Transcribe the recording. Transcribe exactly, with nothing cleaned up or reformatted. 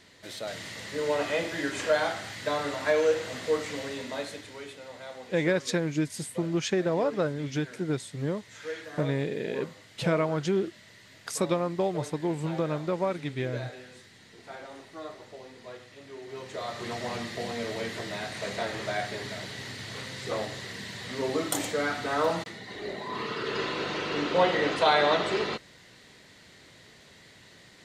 E gerçekten ücretsiz sunduğu şey de var da hani ücretli de sunuyor. Hani e, kar amacı kısa dönemde olmasa da uzun dönemde var gibi yani.